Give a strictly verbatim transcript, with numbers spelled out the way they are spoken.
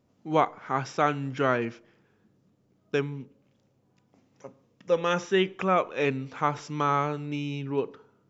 Wak Hassan Drive Temasek Club and Tasmania Road